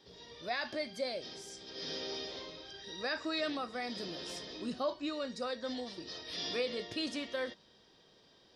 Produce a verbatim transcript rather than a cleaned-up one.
Rapid Days, Requiem of Randomness. We hope you enjoyed the movie. Rated P G thirteen.